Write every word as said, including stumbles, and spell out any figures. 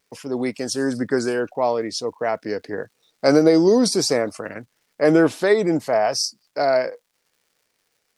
for the weekend series because the air quality is so crappy up here. And then they lose to San Fran, and they're fading fast. Uh,